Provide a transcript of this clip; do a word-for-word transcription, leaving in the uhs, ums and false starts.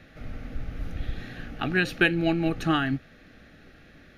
I'm going to spend one more time